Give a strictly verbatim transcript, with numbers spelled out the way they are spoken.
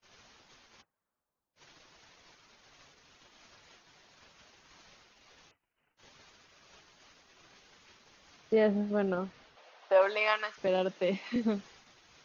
Sí, eso es bueno. Te obligan a esperarte.